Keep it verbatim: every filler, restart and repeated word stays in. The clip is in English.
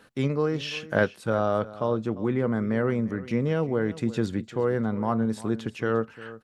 English at uh, College of William and Mary in Virginia, where he teaches Victorian and modernist literature